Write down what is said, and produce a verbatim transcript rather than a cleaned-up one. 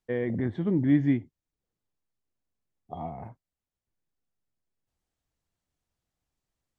آه، جنسيته انجليزي. آه.